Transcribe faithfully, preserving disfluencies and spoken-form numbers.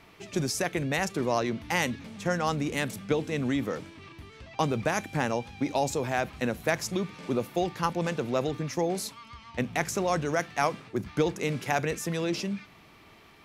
to the second master volume and turn on the amp's built-in reverb. On the back panel, we also have an effects loop with a full complement of level controls, an X L R direct out with built-in cabinet simulation,